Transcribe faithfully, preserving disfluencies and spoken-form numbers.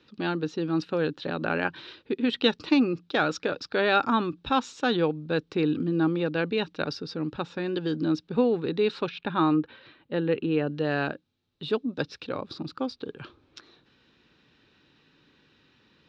som är arbetsgivarens företrädare. Hur, hur ska jag tänka? Ska, ska jag anpassa jobbet till mina medarbetare, alltså så de passar individens behov? Är det i första hand eller är det jobbets krav som ska styra?